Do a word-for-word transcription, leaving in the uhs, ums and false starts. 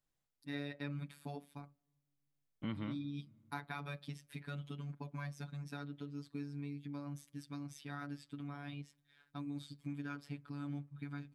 é, é muito fofa Uhum. e acaba que ficando tudo um pouco mais desorganizado, todas as coisas meio de balance, desbalanceadas e tudo mais. Alguns convidados reclamam porque vai